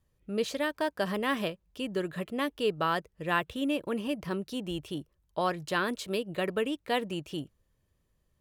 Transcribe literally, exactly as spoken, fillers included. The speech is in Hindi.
मिश्रा का कहना है कि दुर्घटना के बाद राठी ने उन्हें धमकी दी थी और जाँच में गड़बड़ी कर दी थी।